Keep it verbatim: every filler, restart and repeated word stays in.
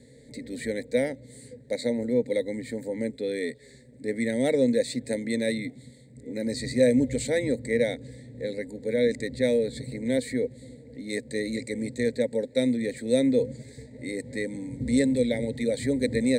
institución está. Pasamos luego por la Comisión Fomento de, de Pinamar, donde allí también hay una necesidad de muchos años, que era el recuperar el techado de ese gimnasio y, este, y el que el Ministerio esté aportando y ayudando, y este, viendo la motivación que tenía